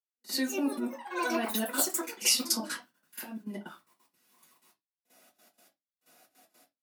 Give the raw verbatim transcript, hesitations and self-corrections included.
Second, la petite réflexion centrale familiale.